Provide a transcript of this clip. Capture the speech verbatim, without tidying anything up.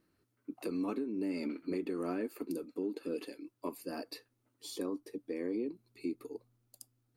The modern name may derive from the bull totem of that Celtiberian people.